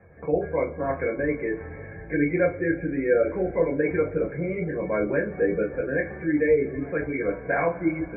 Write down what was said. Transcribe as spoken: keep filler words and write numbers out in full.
Cold front's not going to make it. Going to get up there to the uh, cold front will make it up to the Panhandle by Wednesday, but for the next three days, it looks like we have a southeast